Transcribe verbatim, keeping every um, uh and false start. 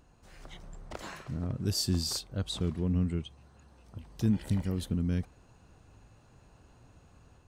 Uh, this is episode one hundred. I didn't think I was going to make